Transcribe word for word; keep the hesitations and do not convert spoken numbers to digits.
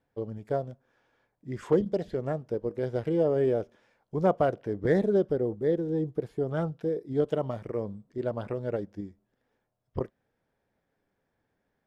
Dominicana. Y fue impresionante porque desde arriba veías una parte verde, pero verde impresionante, y otra marrón. Y la marrón era Haití. Porque